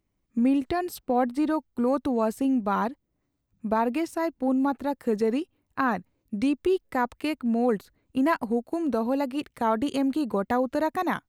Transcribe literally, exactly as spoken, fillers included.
Milton Spotzero clothes washing ᱵᱟᱨ, ᱵᱟᱨᱜᱮᱥᱟᱭ ᱯᱩᱱ ᱢᱟᱱᱛᱨᱟ ᱠᱷᱟᱹᱡᱟᱹᱲᱤ ᱟᱨ ᱰᱤᱯᱤ ᱠᱟᱯᱠᱮᱠ ᱢᱳᱞᱰᱥ ᱤᱧᱟᱜ ᱦᱩᱠᱩᱢ ᱫᱚᱦᱚ ᱞᱟᱹᱜᱤᱫ ᱠᱟᱹᱣᱰᱤ ᱮᱢ ᱠᱤ ᱜᱚᱴᱟ ᱩᱛᱟᱹᱨ ᱟᱠᱟᱱᱟ ?